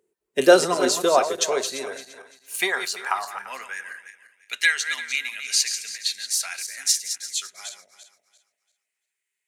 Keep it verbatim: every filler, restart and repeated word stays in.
It doesn't always feel like a choice either. Fear is a powerful motivator, but there is no meaning of the sixth dimension inside of instinct and survival.